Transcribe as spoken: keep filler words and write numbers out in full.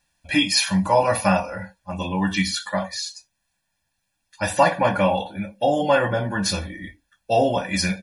Peace from God our Father and the Lord Jesus Christ. I thank my God in all my remembrance of you, always in